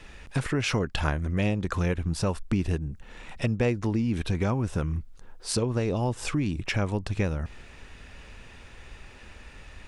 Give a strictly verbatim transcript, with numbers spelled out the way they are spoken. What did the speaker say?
After a short time the man declared himself beaten, and begged leave to go with him, so they all three travelled together.